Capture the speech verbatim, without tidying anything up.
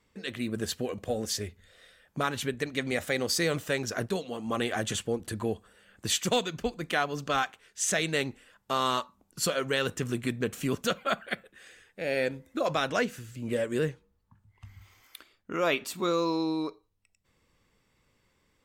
didn't agree with the sporting policy. Management didn't give me a final say on things. I don't want money. I just want to go. The straw that broke the camel's back, signing a sort of relatively good midfielder. um, not a bad life if you can get it, really. Right, well,